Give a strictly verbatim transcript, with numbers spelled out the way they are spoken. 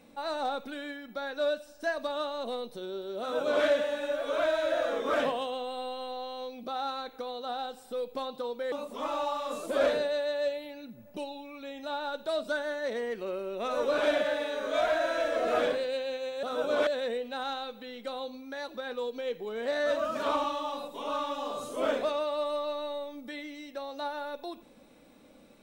La plus belle servante, ouais, ouais, ouais. En bas quand la soupe en tombée, français, il boule la donzelle, ouais, ouais, ouais, ouais. Navigue en merveille au méboué, Jean-François, on vit dans la boutique.